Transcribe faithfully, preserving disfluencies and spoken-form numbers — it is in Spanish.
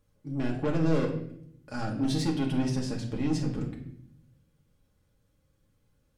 me acuerdo, uh, no sé si tú tuviste esa experiencia, porque